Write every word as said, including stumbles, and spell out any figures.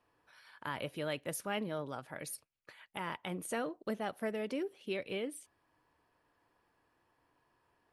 Uh, if you like this one, you'll love hers. Uh, and so, without further ado, here is